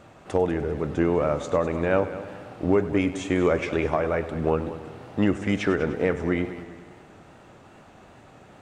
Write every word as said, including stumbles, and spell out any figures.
told you that I would do uh, starting now would be to actually highlight one new feature in every